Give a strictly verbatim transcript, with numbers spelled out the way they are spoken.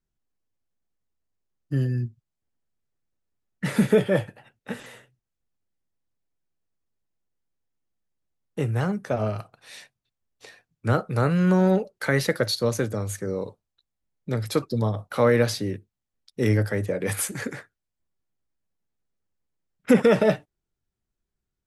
うん。え、なんか、な、何の会社かちょっと忘れたんですけど、なんかちょっとまあ、可愛らしい映画書いてあるやつ。